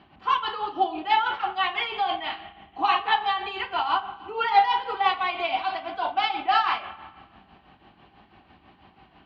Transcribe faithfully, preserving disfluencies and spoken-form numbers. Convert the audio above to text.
เข้ามาดูถูกอยู่ได้ว่าทำงานไม่ได้เงินเนี่ยขวัญทำงานดีนักเหรอดูแลแม่ก็ดูแลไปเด็กเอาแต่กระจกแม่อยู่ได้